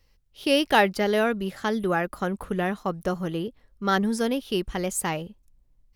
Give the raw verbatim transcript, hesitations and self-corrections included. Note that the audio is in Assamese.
সেই কাৰ্য্যালয়ৰ বিশাল দুৱাৰখন খোলাৰ শব্দ হলেই মানুহজনে সেইফালে চায়